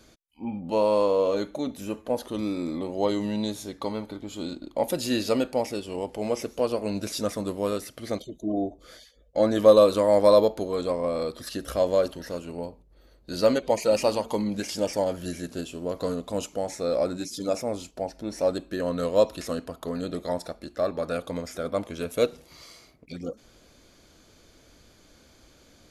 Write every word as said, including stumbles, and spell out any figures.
Bah, écoute, je pense que le Royaume-Uni, c'est quand même quelque chose. En fait, j'y ai jamais pensé, tu vois. Pour moi, c'est pas genre une destination de voyage, c'est plus un truc où on y va là, genre on va là-bas pour euh, genre euh, tout ce qui est travail, tout ça, tu vois. J'ai jamais pensé à ça genre comme une destination à visiter, tu vois. Quand, quand je pense euh, à des destinations, je pense plus à des pays en Europe qui sont hyper connus, de grandes capitales, bah d'ailleurs comme Amsterdam que j'ai fait.